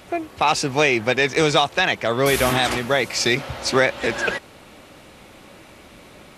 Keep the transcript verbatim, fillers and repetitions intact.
Possibly, but it, it was authentic. I really don't have any breaks. See, it's, it's